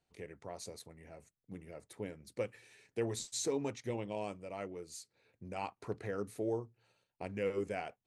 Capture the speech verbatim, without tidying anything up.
process when you have when you have twins. But there was so much going on that I was not prepared for. I know that